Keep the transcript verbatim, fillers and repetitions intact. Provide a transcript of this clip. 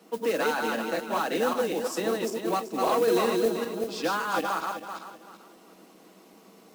Operária, até quarenta por cento do atual elenco. Já